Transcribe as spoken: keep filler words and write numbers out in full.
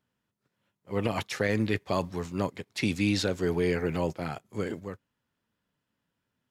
We're not a trendy pub. We've not got T Vs everywhere and all that. We're, we're